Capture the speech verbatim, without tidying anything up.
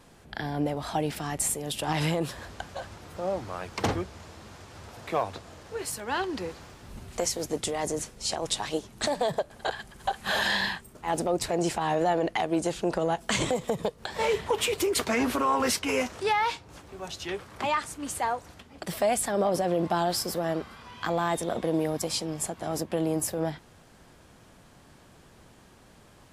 Um, they were horrified to see us drive in. Oh, my good God. We're surrounded. This was the dreaded shell trackie. I had about twenty-five of them in every different colour. Hey, what do you think's paying for all this gear? Yeah. Who asked you? I asked myself. The first time I was ever embarrassed was when I lied a little bit in my audition and said that I was a brilliant swimmer.